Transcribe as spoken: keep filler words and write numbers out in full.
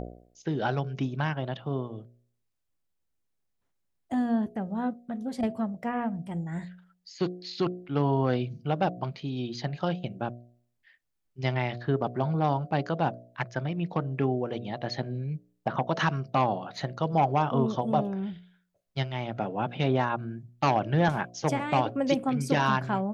สื่ออารมณ์ดีมากเลยนะเธอเออแต่ว่ามันก็ใช้ความกล้าเหมือนกันนะสุดๆเลยแล้วแบบบางทีฉันก็เห็นแบบยังไงคือแบบร้องๆไปก็แบบอาจจะไม่มีคนดูอะไรเงี้ยแต่ฉันแต่เขาก็ทำต่อฉันก็มองว่าเอออืมอืมเขาแบบยังไงอะแบบว่าพยายามต่อเนื่องอะส่งใช่ต่อมันเป็นความสุจิตวิญญาณ ขของเขา